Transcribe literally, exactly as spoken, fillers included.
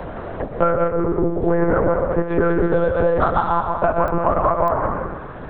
Uh, we're going to